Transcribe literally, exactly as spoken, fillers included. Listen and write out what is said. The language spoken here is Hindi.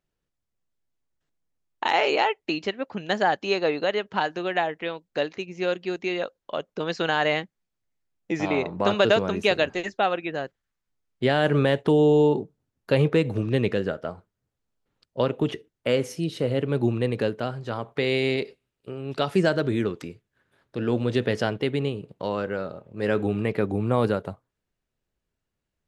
अरे यार टीचर पे खुन्नस आती है कभी कभार, जब फालतू को डांट रहे हो, गलती किसी और की होती है जब, और तुम्हें सुना रहे हैं। इसलिए हाँ तुम बात तो बताओ तुम तुम्हारी क्या सही है। करते हो इस पावर के साथ। यार मैं तो कहीं पे घूमने निकल जाता, और कुछ ऐसी शहर में घूमने निकलता जहाँ पे हम्म, काफ़ी ज़्यादा भीड़ होती है, तो लोग मुझे पहचानते भी नहीं, और अ, मेरा घूमने का घूमना हो जाता।